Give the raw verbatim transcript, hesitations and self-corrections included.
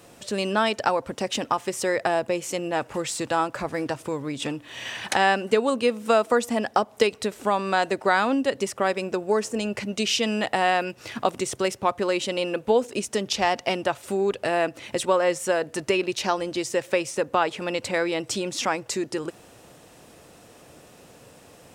Knight, our protection officer uh, based in uh, Port Sudan, covering Darfur region. Um, they will give a uh, first-hand update from uh, the ground, describing the worsening condition um, of displaced population in both eastern Chad and Darfur, uh, as well as uh, the daily challenges uh, faced by humanitarian teams trying to deliver.